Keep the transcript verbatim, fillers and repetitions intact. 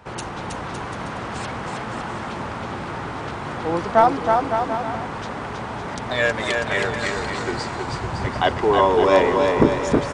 What was the problem? Problem? Problem? I gotta make it here. I pour all the way.